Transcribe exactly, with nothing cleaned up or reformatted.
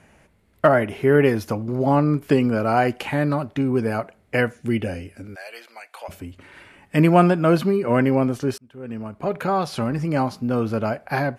All right, here it is. The one thing that I cannot do without every day, and that is my coffee. Anyone that knows me or anyone that's listened to any of my podcasts or anything else knows that I